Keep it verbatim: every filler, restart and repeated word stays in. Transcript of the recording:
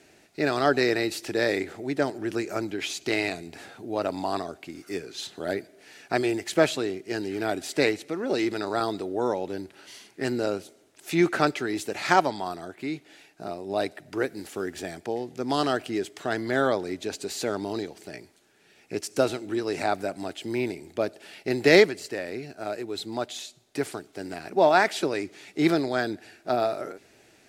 You know, in our day and age today, we don't really understand what a monarchy is, right? I mean, especially in the United States, but really even around the world. And in the few countries that have a monarchy, uh, like Britain, for example, the monarchy is primarily just a ceremonial thing. It doesn't really have that much meaning. But in David's day, uh, it was much different than that. Well, actually, even when uh,